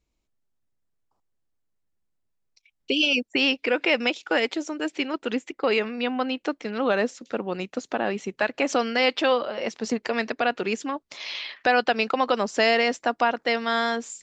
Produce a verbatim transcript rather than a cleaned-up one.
Sí, sí, creo que México de hecho es un destino turístico bien, bien bonito, tiene lugares súper bonitos para visitar, que son de hecho eh, específicamente para turismo, pero también como conocer esta parte más